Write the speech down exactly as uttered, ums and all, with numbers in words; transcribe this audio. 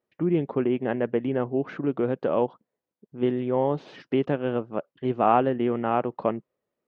Studienkollegen an der Berliner Hochschule gehörte auch Vaillants späterer Rivale Leonardo Conti.